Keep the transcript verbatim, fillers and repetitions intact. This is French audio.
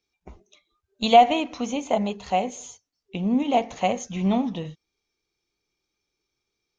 Il avait épousé sa maîtresse, une mulâtresse du nom de